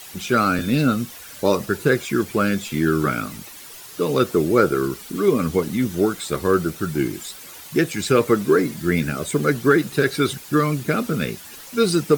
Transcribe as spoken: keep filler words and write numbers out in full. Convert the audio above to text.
shine in while it protects your plants year-round. Don't let the weather ruin what you've worked so hard to produce. Get yourself a great greenhouse from a great Texas-grown company. Visit the